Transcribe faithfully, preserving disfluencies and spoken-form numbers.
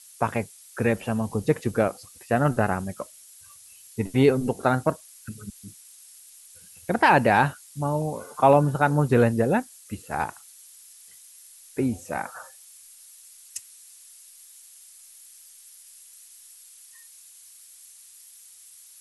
pakai Grab sama Gojek juga di sana udah rame kok. Jadi untuk transport kereta ada, mau kalau misalkan mau jalan-jalan bisa. Bisa.